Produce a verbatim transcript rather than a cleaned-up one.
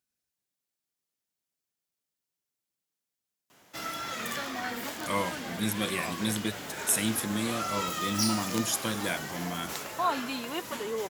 اه بنسبة يعني بنسبة تسعين في المية اه لأن هم ما عندهمش ستايل لعب هم.